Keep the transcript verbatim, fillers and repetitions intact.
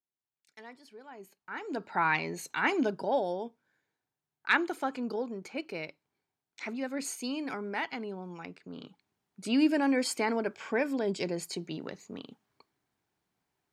And I just realized I'm the prize. I'm the goal. I'm the fucking golden ticket. Have you ever seen or met anyone like me? Do you even understand what a privilege it is to be with me?